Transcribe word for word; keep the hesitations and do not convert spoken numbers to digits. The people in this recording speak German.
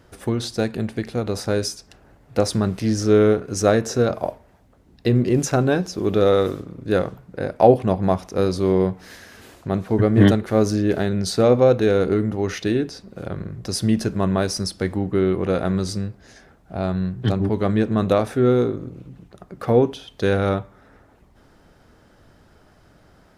Full-Stack-Entwickler, das heißt, dass man diese Seite im Internet oder ja äh, auch noch macht. Also man programmiert mhm. dann quasi einen Server, der irgendwo steht. Ähm, das mietet man meistens bei Google oder Amazon. Ähm, mhm. Dann programmiert man dafür Code, der